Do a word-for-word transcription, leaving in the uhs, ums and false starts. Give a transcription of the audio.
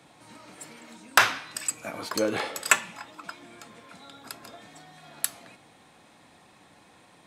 That was good.